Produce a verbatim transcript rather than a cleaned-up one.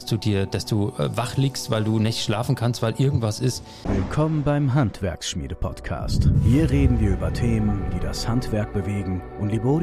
du dir, dass du äh, wach liegst, weil du nicht schlafen kannst, weil irgendwas ist. Willkommen beim Handwerksschmiede-Podcast. Hier reden wir über Themen, die das Handwerk bewegen und Libori